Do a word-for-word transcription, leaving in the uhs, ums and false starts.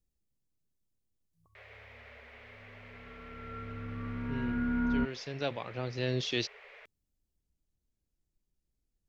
嗯，就是先在网上先学习。